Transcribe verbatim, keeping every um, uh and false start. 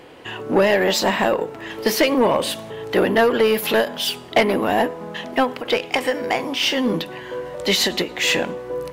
Where is the hope? The thing was, there were no leaflets anywhere. Nobody ever mentioned this addiction.